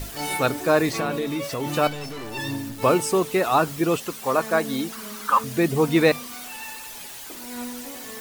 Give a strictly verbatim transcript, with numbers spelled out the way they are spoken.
ಸರ್ಕಾರಿ ಶಾಲೆಯಲ್ಲಿ ಶೌಚಾಲಯಗಳು ಬಳಸೋಕೆ ಆಗ್ದಿರೋಷ್ಟು ಕೊಳಕಾಗಿ ಕಬ್ಬೆದ್ದು ಹೋಗಿವೆ.